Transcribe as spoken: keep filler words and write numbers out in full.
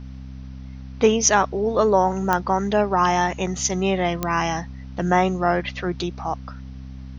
These are all along Margonda Raya and Cinere Raya, the main road through Depok.